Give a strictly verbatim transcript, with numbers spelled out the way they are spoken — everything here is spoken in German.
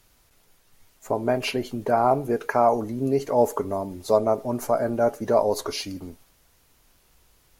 Vom menschlichen Darm wird Kaolin nicht aufgenommen, sondern unverändert wieder ausgeschieden.